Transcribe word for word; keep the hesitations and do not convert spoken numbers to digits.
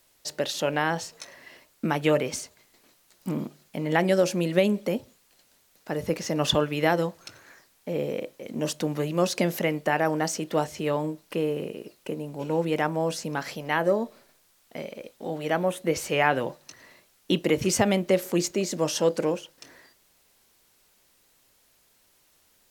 las personas mayores. En el año dos mil veinte, parece que se nos ha olvidado, eh, nos tuvimos que enfrentar a una situación que, que ninguno hubiéramos imaginado, eh, hubiéramos deseado. Y precisamente fuisteis vosotros